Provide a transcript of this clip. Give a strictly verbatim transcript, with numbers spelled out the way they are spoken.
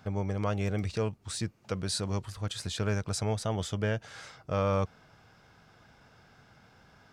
nebo minimálně jeden bych chtěl pustit, aby se oba posluchači slyšeli takhle samou sám o sobě.